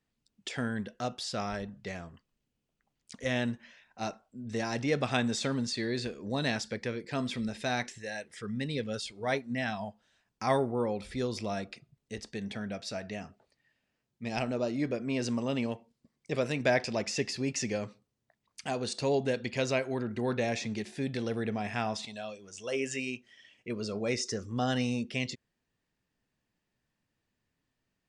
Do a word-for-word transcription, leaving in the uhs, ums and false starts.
turned upside down. And uh, the idea behind the sermon series, one aspect of it comes from the fact that for many of us right now, our world feels like it's been turned upside down. I mean, I don't know about you, but me as a millennial, if I think back to like six weeks ago, I was told that because I ordered DoorDash and get food delivered to my house, you know, it was lazy, it was a waste of money. Can't you?